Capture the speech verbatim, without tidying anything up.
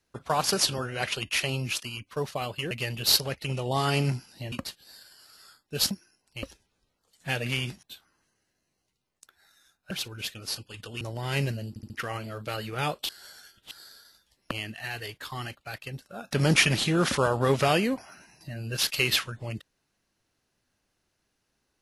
process in order to actually change the profile here. Again, just selecting the line and this, and add a, so we're just going to simply delete the line and then drawing our value out and add a conic back into that. Dimension here for our row value. In this case, we're going to